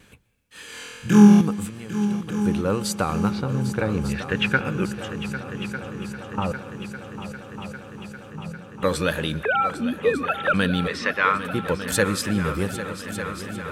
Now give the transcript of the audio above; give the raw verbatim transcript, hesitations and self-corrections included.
Dům, v němž doktor bydlel, stál na samém kraji městečka a byl rozlehlým kamennými sedátky pod převislými větry.